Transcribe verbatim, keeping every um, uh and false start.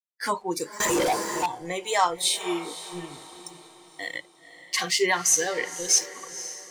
客户就可以了啊，没必要去嗯呃尝试让所有人都喜欢。